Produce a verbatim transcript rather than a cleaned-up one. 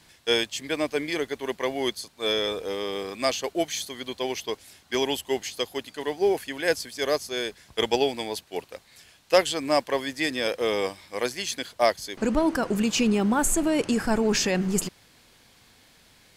чемпионата мира, который проводит наше общество, ввиду того, что Белорусское общество охотников и рыболовов является федерацией рыболовного спорта. Также на проведение различных акций. Рыбалка – увлечение массовое и хорошее. Если